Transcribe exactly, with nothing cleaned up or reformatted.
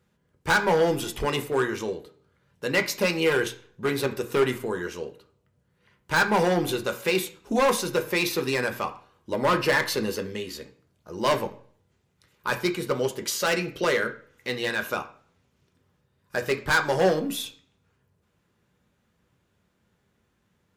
Pat Mahomes is twenty-four years old. The next ten years brings him to thirty-four years old. Pat Mahomes is the face. Who else is the face of the N F L? Lamar Jackson is amazing. I love him. I think he's the most exciting player in the N F L. I think Pat Mahomes